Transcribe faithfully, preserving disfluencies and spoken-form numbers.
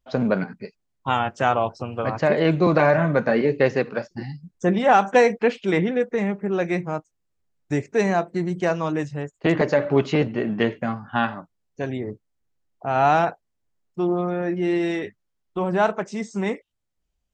Option बना के। हाँ, चार ऑप्शन बना अच्छा, के। एक दो उदाहरण बताइए कैसे प्रश्न है। चलिए, आपका एक टेस्ट ले ही लेते हैं फिर, लगे हाथ। देखते हैं आपकी भी क्या नॉलेज है। ठीक है, अच्छा पूछिए, दे, देखता हूँ। हाँ हाँ। चलिए। आ तो ये दो हज़ार पच्चीस में